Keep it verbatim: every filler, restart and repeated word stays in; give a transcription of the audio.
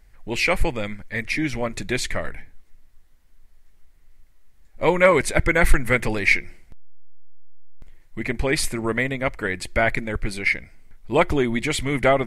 We'll shuffle them and choose one to discard. Oh no, it's epinephrine ventilation! We can place the remaining upgrades back in their position. Luckily, we just moved out of